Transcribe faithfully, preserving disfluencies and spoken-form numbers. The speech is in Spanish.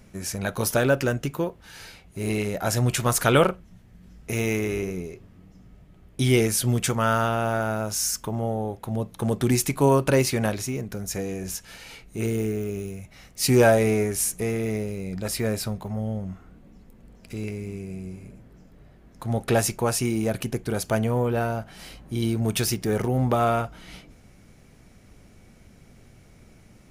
es en la costa del Atlántico, eh, hace mucho más calor eh, y es mucho más como, como, como turístico tradicional, ¿sí? Entonces, eh, ciudades, eh, las ciudades son como, eh, como clásico así, arquitectura española y mucho sitio de rumba.